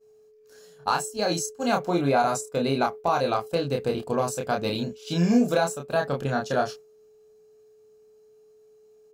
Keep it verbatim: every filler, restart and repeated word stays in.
Asia îi spune apoi lui Aras că Leila pare la fel de periculoasă ca Derin și nu vrea să treacă prin același